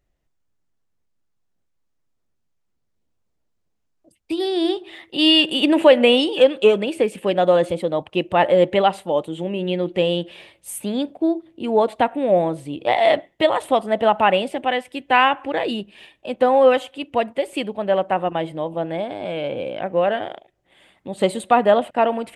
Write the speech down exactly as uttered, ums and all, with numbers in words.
Sim, e, e não foi nem. Eu, eu nem sei se foi na adolescência ou não, porque pa- é, pelas fotos, um menino tem cinco e o outro tá com onze. É, pelas fotos, né? Pela aparência, parece que tá por aí. Então eu acho que pode ter sido quando ela tava mais nova, né? Agora, não sei se os pais dela ficaram muito